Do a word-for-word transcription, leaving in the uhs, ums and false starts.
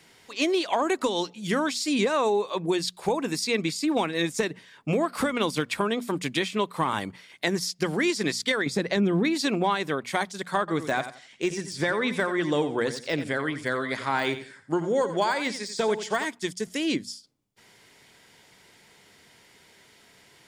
In the article, your C E O was quoted, the C N B C one, and it said, more criminals are turning from traditional crime. And this, the reason is scary. He said, and the reason why they're attracted to cargo theft is it's very, very low risk and very, very high reward. Why is this so attractive to thieves?